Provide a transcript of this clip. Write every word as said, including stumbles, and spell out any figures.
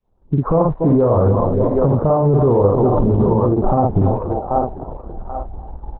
He crossed the yard and found the door open to the party.